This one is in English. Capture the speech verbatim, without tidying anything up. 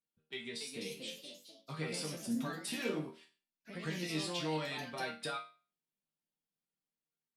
biggest stage. Okay, so part two, Brittany is joined by Doc.